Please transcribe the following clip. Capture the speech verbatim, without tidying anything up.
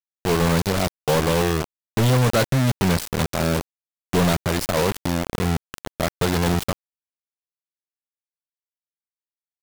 کرونا که از بالا و یه مدتی میتونست دو نفری سوار شد این بخشای نمیشن